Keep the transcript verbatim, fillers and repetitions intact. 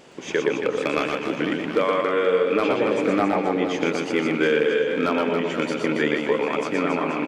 și el un personaj public, dar n-am avut, n-am avut niciun schimb de, n-am avut niciun schimb de informații, n-am